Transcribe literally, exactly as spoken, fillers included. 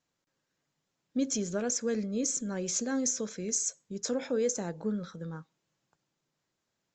Mi tt-yeẓra s wallen-is neɣ yesla i ṣṣut-is, yettṛuḥu-as ɛeggun n lxedma.